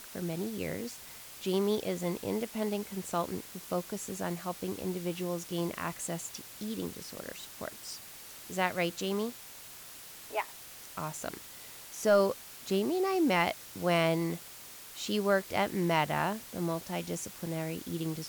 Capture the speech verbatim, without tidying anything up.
for many years. Jamie is an independent consultant who focuses on helping individuals gain access to eating disorder supports. Is that right, Jamie? Yeah. Awesome. So Jamie and I met when she worked at MEDA, the Multidisciplinary Eating Dis-